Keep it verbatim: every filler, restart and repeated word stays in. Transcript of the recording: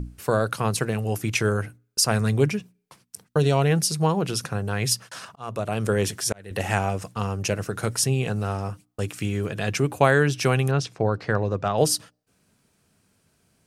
for our concert, and we'll feature sign language for the audience as well, which is kind of nice. Uh, but I'm very excited to have um, Jennifer Cooksey and the Lakeview and Edgewood choirs joining us for Carol of the Bells.